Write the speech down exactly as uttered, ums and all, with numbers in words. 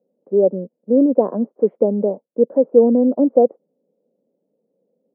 werden weniger Angstzustände, Depressionen und Selbst